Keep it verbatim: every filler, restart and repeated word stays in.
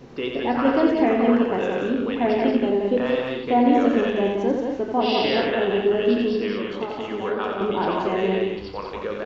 The applicant's parenting capacity, parenting benefits, family circumstances, support network, and ability to reach out to you were out of the beach all day and just wanted to go back.